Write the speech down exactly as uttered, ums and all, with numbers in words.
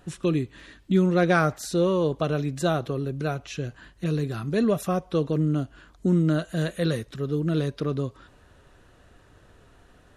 muscoli di un ragazzo paralizzato alle braccia e alle gambe, e lo ha fatto con un eh, elettrodo, un elettrodo